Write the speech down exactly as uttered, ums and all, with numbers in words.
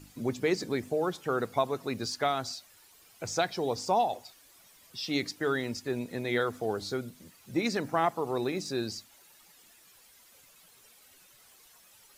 which basically forced her to publicly discuss a sexual assault she experienced in, in the Air Force. So these improper releases